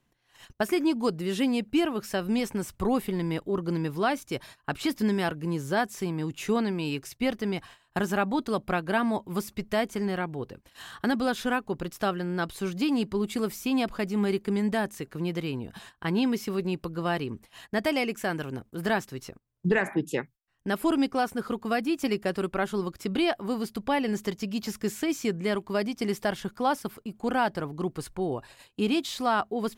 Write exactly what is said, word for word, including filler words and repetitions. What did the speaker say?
Последний год движение первых совместно с профильными органами власти, общественными организациями, учеными и экспертами разработала программу воспитательной работы. Она была широко представлена на обсуждении и получила все необходимые рекомендации к внедрению. О ней мы сегодня и поговорим. Наталья Александровна, здравствуйте. Здравствуйте. На форуме классных руководителей, который прошел в октябре, вы выступали на стратегической сессии для руководителей старших классов и кураторов групп СПО. И речь шла о воспитательной